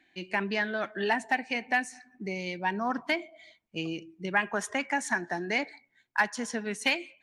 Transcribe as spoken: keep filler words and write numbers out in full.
eh, cambiando las tarjetas de Banorte, eh, de Banco Azteca, Santander, H S B C